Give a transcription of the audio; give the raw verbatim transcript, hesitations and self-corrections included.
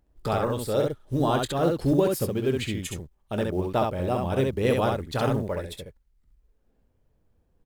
કારણોસર, હું આજકાલ ખૂબ જ સંવેદનશીલ છું અને બોલતા પહેલા મારે બે વાર વિચારવું પડે છે.